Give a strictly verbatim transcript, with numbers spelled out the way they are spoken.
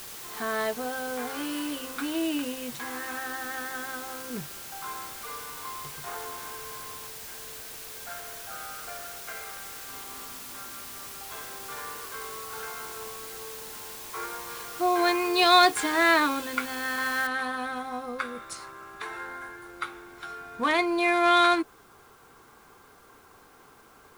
I will lay me down. When you're down and out, when you're on